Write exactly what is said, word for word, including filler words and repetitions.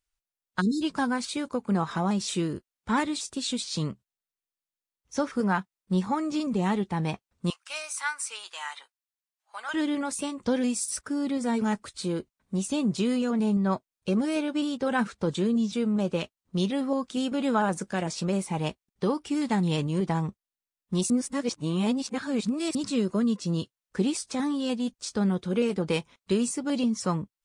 アメリカ合衆国のハワイ州、パールシティ出身。祖父が日本人であるため、日系さん世である。ホノルルのセントルイススクール在学中、にせんじゅうよねんの エムエルビー ドラフトじゅうに巡目で、ミルウォーキーブルワーズから指名され、同球団へ入団。ニスヌスダグシティンエニシダハウシネにじゅうごにちに、クリスチャン・イエリッチとのトレードで、ルイス・ブリンソン、